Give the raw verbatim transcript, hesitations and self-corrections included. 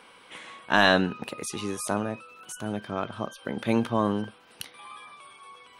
Um, okay, so she's a stamina, stamina card, Hot Spring Ping Pong.